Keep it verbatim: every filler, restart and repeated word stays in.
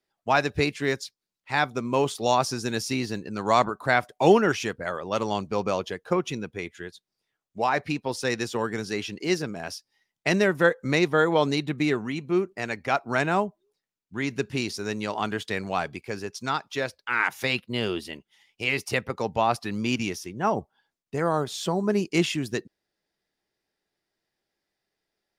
why the Patriots have the most losses in a season in the Robert Kraft ownership era, let alone Bill Belichick coaching the Patriots, why people say this organization is a mess, and there very, may very well need to be a reboot and a gut reno. Read the piece, and then you'll understand why, because it's not just ah fake news and here's typical Boston mediacy. No, there are so many issues that